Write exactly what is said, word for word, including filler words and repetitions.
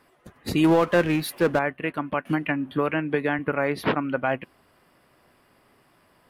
Seawater reached the battery compartment and chlorine began to rise from the battery.